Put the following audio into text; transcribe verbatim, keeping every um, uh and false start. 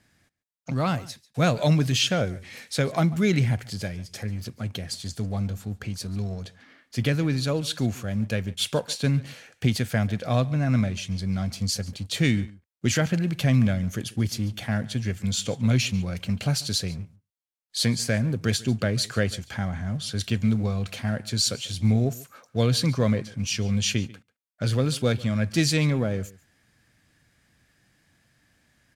Right. Well, on with the show. So I'm really happy today to tell you that my guest is the wonderful Peter Lord. Together with his old school friend, David Sproxton, Peter founded Aardman Animations in nineteen seventy-two, which rapidly became known for its witty, character-driven stop-motion work in plasticine. Since then, the Bristol-based creative powerhouse has given the world characters such as Morph, Wallace and Gromit, and Shaun the Sheep, as well as working on a dizzying array of